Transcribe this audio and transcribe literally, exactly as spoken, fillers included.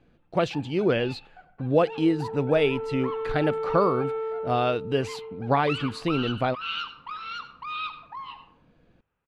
question to you is, what is the way to kind of curb uh, this rise we've seen in violence?